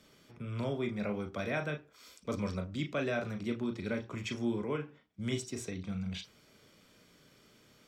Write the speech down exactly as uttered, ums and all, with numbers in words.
новый мировой порядок, возможно, биполярный, где будет играть ключевую роль вместе с Соединенными Штатами.